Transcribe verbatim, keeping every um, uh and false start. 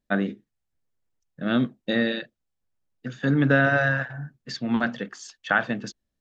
عليه. تمام. آه، الفيلم ده اسمه ماتريكس، مش عارف انت